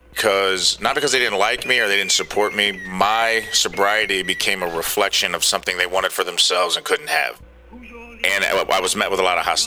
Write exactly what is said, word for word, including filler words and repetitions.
because not because they didn't like me or they didn't support me. My sobriety became a reflection of something they wanted for themselves and couldn't have. And I was met with a lot of hostility.